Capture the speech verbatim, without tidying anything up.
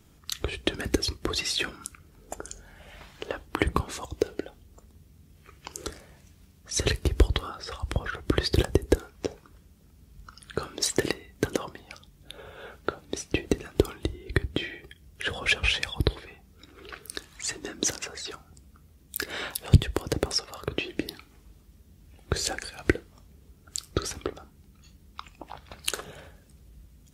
que tu te mettes dans une position la plus confortable, celle qui pour toi se rapproche le plus de la détente, comme si tu allais t'endormir, comme si tu étais dans ton lit et que tu recherchais à retrouver ces mêmes sensations. Alors tu pourras t'apercevoir que tu es bien, que c'est agréable, tout simplement.